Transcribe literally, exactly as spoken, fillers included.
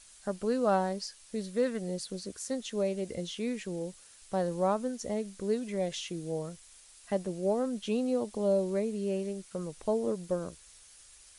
Her blue eyes, whose vividness was accentuated as usual by the robin's egg blue dress she wore, had the warm, genial glow radiating from a polar berth.